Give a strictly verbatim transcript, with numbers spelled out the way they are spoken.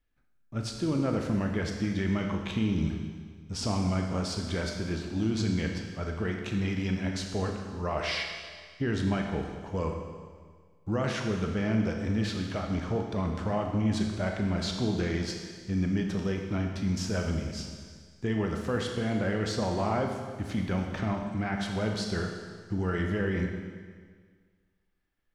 Let's do another from our guest D J Michael Keane. The song Michael has suggested is Losing It by the great Canadian export Rush. Here's Michael, quote, Rush were the band that initially got me hooked on prog music back in my school days in the mid to late nineteen seventies. They were the first band I ever saw live, if you don't count Max Webster, who were a very